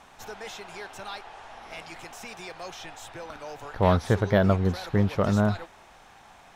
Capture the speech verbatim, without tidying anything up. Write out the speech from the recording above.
The mission here tonight, and you can see the emotion spilling over. Come on, see if I get another good screenshot in there.